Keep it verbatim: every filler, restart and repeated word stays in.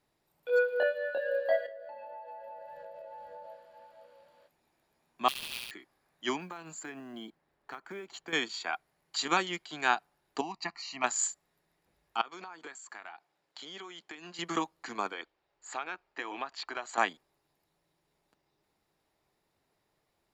まもなくよんばん線に各駅停車千葉行きが到着します。危ないですから黄色い点字ブロックまで下がってお待ちください。